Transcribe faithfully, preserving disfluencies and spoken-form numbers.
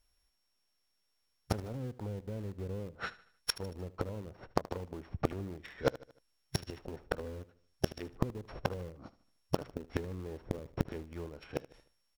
Знает моя Галя героев, словно Кронос, попробуй сплюнь еще. Здесь не строят, здесь ходят строем просветленные свастикой юноши.